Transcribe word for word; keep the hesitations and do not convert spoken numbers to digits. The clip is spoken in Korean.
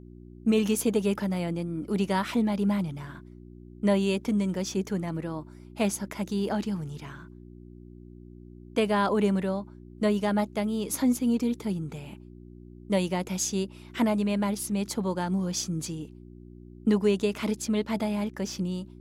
멜기세덱에 관하여는 우리가 할 말이 많으나 너희의 듣는 것이 둔함으로 해석하기 어려우니라. 때가 오래므로 너희가 마땅히 선생이 될 터인데 너희가 다시 하나님의 말씀의 초보가 무엇인지 누구에게 가르침을 받아야 할 것이니